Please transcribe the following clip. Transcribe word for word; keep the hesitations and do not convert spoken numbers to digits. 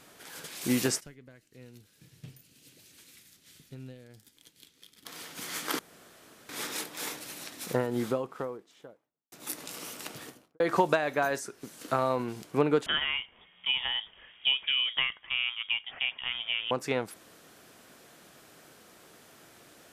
You just tuck it back in, in there, and you Velcro it shut. Very cool bag, guys. Um, you wanna go check. Once again.